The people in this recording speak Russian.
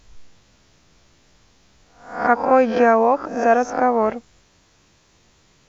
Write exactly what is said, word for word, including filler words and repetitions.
какой диалог за разговор